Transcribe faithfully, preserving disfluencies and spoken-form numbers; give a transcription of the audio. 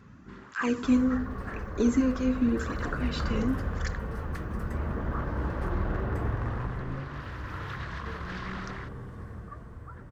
I can. Is it okay if you repeat the question?